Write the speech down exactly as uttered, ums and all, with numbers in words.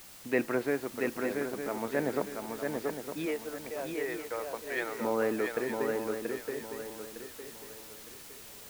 del proceso, del proceso, estamos en eso, estamos en eso, y eso es lo que hace modelo tres, modelo tres.